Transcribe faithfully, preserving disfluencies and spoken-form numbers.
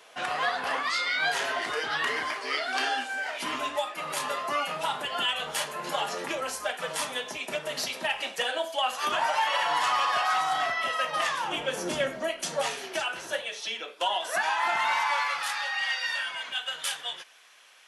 Walking in the room, popping out of lip gloss. Your respect between your teeth, good thing she's packing dental floss. Even scared Rick Ross, got me saying she the boss.